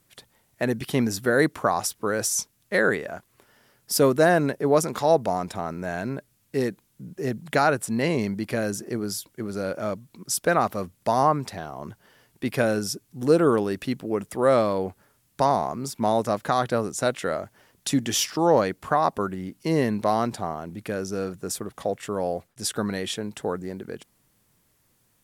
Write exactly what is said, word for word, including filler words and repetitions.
And it became this very prosperous area. So then it wasn't called Bonton then. It it got its name because it was it was a, a spinoff of Bomb Town, because literally people would throw bombs, Molotov cocktails, et cetera, to destroy property in Bonton because of the sort of cultural discrimination toward the individual.